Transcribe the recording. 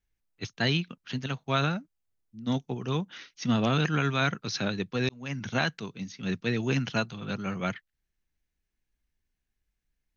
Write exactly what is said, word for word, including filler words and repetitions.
Está ahí frente a la jugada, no cobró, encima va a verlo al V A R, o sea, después de buen rato, encima, después de buen rato va a verlo al V A R.